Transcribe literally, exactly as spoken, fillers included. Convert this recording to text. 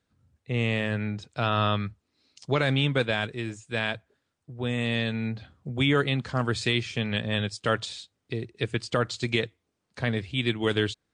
And um, what I mean by that is that when we are in conversation and it starts, if it starts to get kind of heated where there's